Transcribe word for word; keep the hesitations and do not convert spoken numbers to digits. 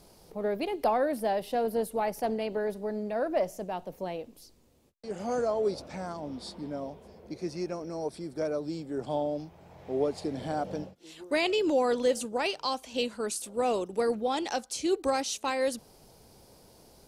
Porter-Vita Garza shows us why some neighbors were nervous about the flames. Your heart always pounds, you know, because you don't know if you've got to leave your home or what's going to happen. Randy Moore lives right off Hayhurst Road, where one of two brush fires